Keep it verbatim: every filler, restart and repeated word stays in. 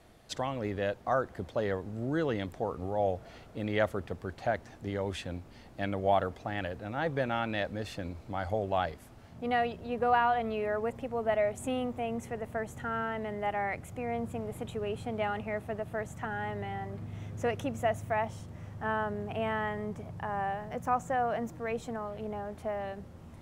strongly that art could play a really important role in the effort to protect the ocean and the water planet. And I've been on that mission my whole life. You know, you go out and you're with people that are seeing things for the first time and that are experiencing the situation down here for the first time, and so it keeps us fresh. Um, and uh, it's also inspirational, you know, to